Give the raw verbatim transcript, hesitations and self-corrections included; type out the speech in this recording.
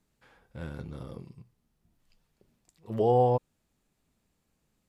And um, what